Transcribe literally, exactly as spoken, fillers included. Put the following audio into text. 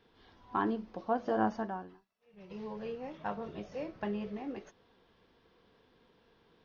पानी बहुत ज़रा सा डालना। रेडी हो गई है, अब हम इसे पनीर में मिक्स